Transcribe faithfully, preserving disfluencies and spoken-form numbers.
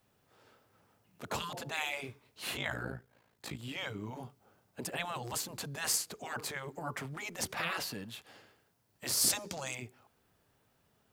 The call today here to you and to anyone who will listen to this or to, or to read this passage is simply